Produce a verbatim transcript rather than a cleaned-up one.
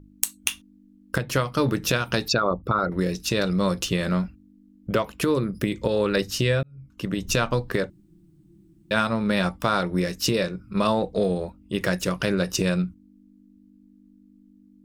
Kachoka bichaka chawa par wi achiel ma otieno. Dok chul pi ol achiel ki bichako ket yano me apar wi achiel ma o i kachoke lachiel.